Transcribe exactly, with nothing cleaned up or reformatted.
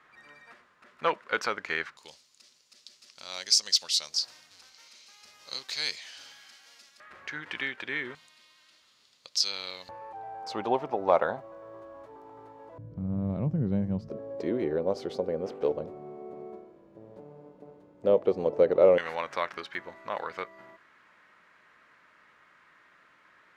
Nope, outside the cave. Cool. Uh, I guess that makes more sense. Okay. Do do do do do. Let's uh. So we delivered the letter. Uh, I don't think there's anything else to do here, unless there's something in this building. Nope, doesn't look like it. I don't even want to talk to those people. Not worth it.